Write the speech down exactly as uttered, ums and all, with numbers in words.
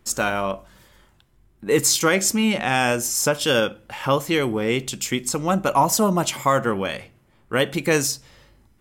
style, it strikes me as such a healthier way to treat someone, but also a much harder way, right? Because